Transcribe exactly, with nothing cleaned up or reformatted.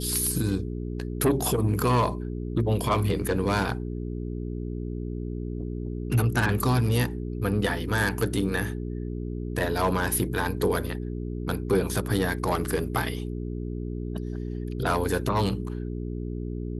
ทุกคนก็ลงความเห็นกันว่าน้ำตาลก้อนเนี้ยมันใหญ่มากก็จริงนะแต่เรามาสิบล้านตัวเนี่ยมันเปลืองทรัพยากรเกินไปเราจะต้อง